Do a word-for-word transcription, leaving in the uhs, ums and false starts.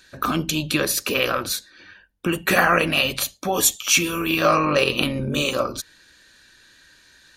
Contiguous scales. Pleurocharinates posteriorly in males.